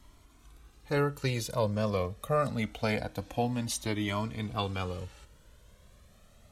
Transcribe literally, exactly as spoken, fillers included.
Heracles Almelo currently play at the Pullman Stadion in Almelo.